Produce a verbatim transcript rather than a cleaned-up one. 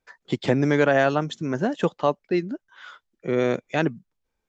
Ki kendime göre ayarlamıştım mesela. Çok tatlıydı. Ee, yani